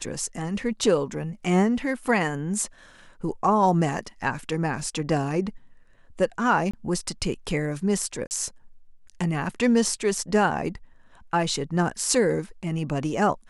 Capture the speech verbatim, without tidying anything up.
mistress and her children and her friends, who all met after master died, that I was to take care of mistress, and after mistress died, I should not serve anybody else.